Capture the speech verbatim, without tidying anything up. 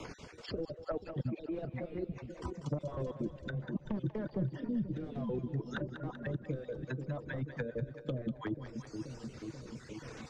No, let's not make a, let's not make a bad point.